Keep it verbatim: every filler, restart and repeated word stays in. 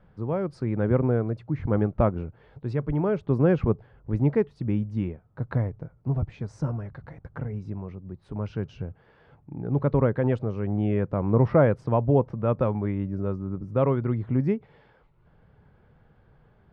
Называются, и, наверное, на текущий момент также. То есть я понимаю, что, знаешь, вот возникает у тебя идея какая-то, ну вообще самая какая-то crazy, может быть, сумасшедшая, ну, которая, конечно же, не там нарушает свобод, да, там, и, не знаю, здоровье других людей.